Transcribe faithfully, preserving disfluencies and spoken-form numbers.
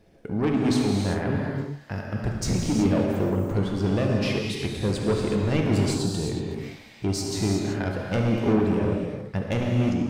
Really useful now, uh, and particularly helpful when Pro Tools eleven ships, because what it enables us to do is to have any audio and any MIDI